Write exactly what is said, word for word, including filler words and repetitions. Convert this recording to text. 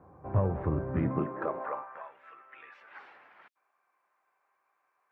Powerful people come from